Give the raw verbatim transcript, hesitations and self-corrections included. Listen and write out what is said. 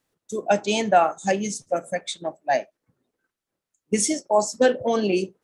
to attain the highest perfection of life. This is possible only